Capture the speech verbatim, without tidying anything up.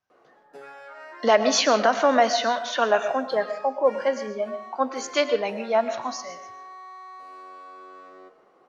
La mission d'information sur la frontière franco-brésilienne contestée de la Guyane française.